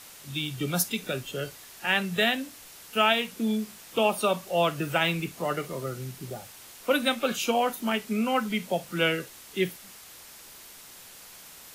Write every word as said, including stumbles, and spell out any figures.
the domestic culture and then try to toss up or design the product according to that. For example, shorts might not be popular if